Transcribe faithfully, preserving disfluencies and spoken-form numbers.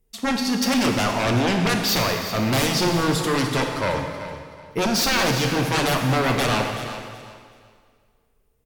Just wanted to tell you about our new website, amazing war stories dot com. Inside you can find out more about our